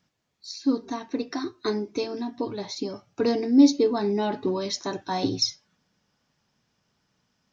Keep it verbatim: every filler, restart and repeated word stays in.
Sud-àfrica en té una població, però només viu al nord-oest del país.